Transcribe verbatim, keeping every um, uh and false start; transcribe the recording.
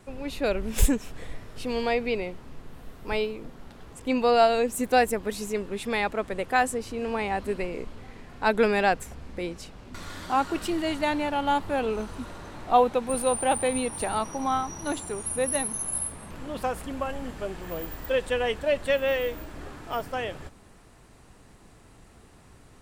Ușor și mult mai bine. Mai schimbă situația pur și simplu și mai aproape de casă și nu mai e atât de aglomerat pe aici. Acum cincizeci de ani era la fel. Autobuzul oprea pe Mircea. Acum, nu știu, vedem. Nu s-a schimbat nimic pentru noi. Trecerea-i trecere, asta e.